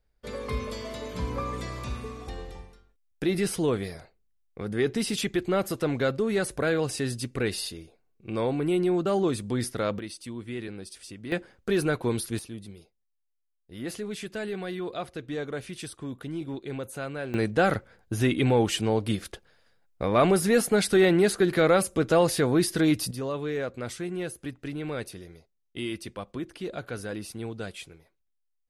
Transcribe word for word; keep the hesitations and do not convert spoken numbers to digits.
Предисловие. В две тысячи пятнадцатом году я справился с депрессией, но мне не удалось быстро обрести уверенность в себе при знакомстве с людьми. Если вы читали мою автобиографическую книгу «Эмоциональный дар» The Emotional Gift, вам известно, что я несколько раз пытался выстроить деловые отношения с предпринимателями, и эти попытки оказались неудачными.